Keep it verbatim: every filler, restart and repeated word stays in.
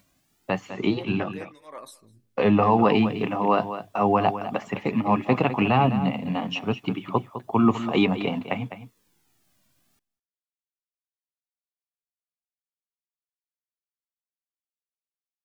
بس طب ايه هو اللي جاي من ورا اصلا. اللي هو ايه اللي هو هو لا، بس الفكره هو الفكره كلها ان ان انشيلوتي بيحط كله في اي مكان، فاهم؟